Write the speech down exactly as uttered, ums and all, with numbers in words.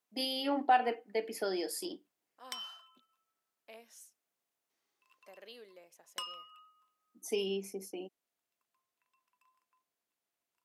Vi un par de, de episodios, sí. Oh, es terrible esa serie. Sí, sí, sí.